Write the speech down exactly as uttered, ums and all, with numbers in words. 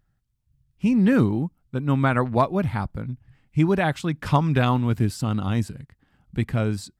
He knew that no matter what would happen, he would actually come down with his son Isaac, because